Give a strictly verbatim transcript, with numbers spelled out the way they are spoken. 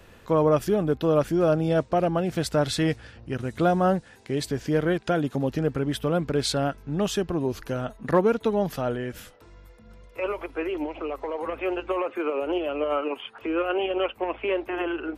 colaboración de toda la ciudadanía para manifestarse y reclaman que este cierre, tal y como tiene previsto la empresa, no se produzca. Roberto González. Es lo que pedimos, la colaboración de toda la ciudadanía. La, la ciudadanía no es consciente del,